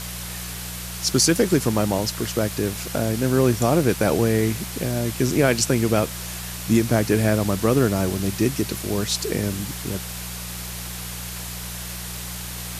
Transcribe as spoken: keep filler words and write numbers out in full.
specifically from my mom's perspective, I never really thought of it that way, because uh, you know, I just think about the impact it had on my brother and I when they did get divorced, and you know,